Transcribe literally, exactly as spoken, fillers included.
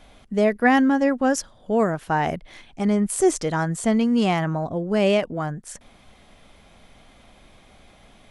Their grandmother was horrified and insisted on sending the animal away at once.